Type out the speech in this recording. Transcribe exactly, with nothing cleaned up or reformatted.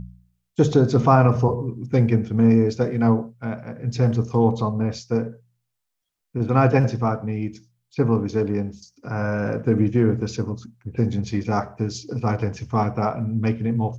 just as a final thought, thinking for me is that, you know, uh, in terms of thoughts on this, that there's an identified need, civil resilience, uh, the review of the Civil Contingencies Act has, has identified that and making it more